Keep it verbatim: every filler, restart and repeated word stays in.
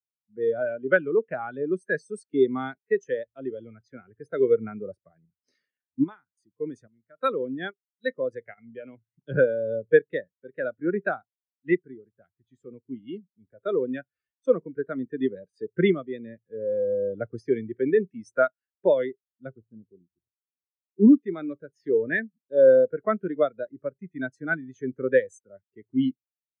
beh, a livello locale lo stesso schema che c'è a livello nazionale, che sta governando la Spagna. Ma siccome siamo in Catalogna, le cose cambiano. Eh, perché? Perché la priorità, le priorità che ci sono qui in Catalogna sono completamente diverse. Prima viene eh, la questione indipendentista, poi la questione politica. Un'ultima annotazione, eh, per quanto riguarda i partiti nazionali di centrodestra, che qui